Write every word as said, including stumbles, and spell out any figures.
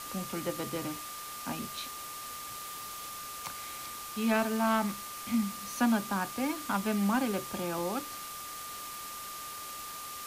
punctul de vedere aici. Iar la sănătate avem Marele Preot,